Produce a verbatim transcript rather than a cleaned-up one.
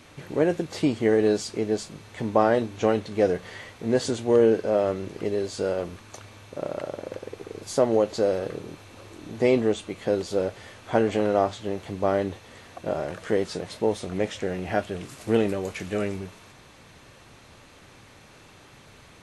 Right at the T here, it is it is combined, joined together, and this is where um, it is uh, uh, somewhat uh, dangerous, because uh, hydrogen and oxygen combined uh, creates an explosive mixture, and you have to really know what you're doing